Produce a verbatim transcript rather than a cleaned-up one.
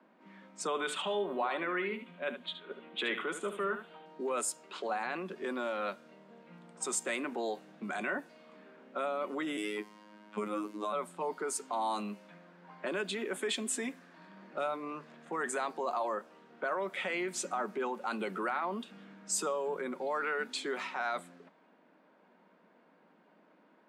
So this whole winery at J. Christopher was planned in a sustainable manner. Uh, we put a lot of focus on energy efficiency. Um, for example, our barrel caves are built underground. So in order to have